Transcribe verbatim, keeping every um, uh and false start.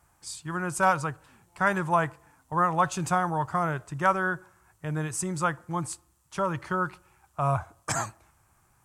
You ever notice that? It's like kind of like around election time, we're all kind of together, and then it seems like once Charlie Kirk uh,